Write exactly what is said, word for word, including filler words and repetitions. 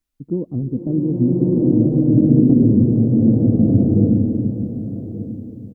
Aunque tal vez no.